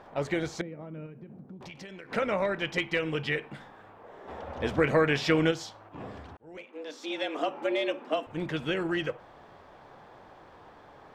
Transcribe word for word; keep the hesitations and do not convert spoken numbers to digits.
I was gonna say on uh, difficulty ten, they're kind of hard to take down legit, as Bret Hart has shown us. We're waiting to see them huffing and puffing because they're real.